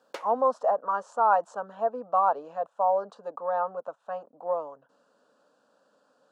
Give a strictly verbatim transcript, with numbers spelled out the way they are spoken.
Almost at my side, some heavy body had fallen to the ground with a faint groan.